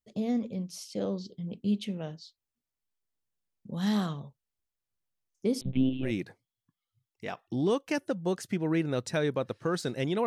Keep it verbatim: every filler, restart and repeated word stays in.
and instills in each of us, wow, this be read. Yeah. Look at the books people read and they'll tell you about the person. And you know what